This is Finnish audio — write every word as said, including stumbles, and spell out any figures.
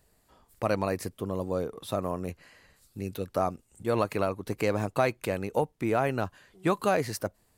paremmalla itsetunnolla voi sanoa, niin, niin tota, jollakin lailla kun tekee vähän kaikkea, niin oppii aina jokaisesta